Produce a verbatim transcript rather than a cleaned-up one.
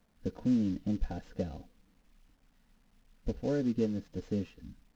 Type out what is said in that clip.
The Queen in Pascal. Before I begin this decision,